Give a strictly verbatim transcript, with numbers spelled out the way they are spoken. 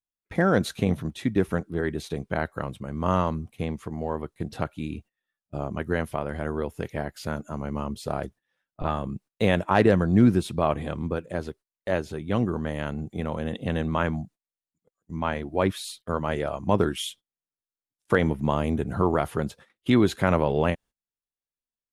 parents came from two different, very distinct backgrounds. My mom came from more of a Kentucky, uh, my grandfather had a real thick accent on my mom's side. Um, and I never knew this about him, but as a, as a younger man, you know, and, and in my, my wife's or my uh, mother's frame of mind and her reference, he was kind of a lamb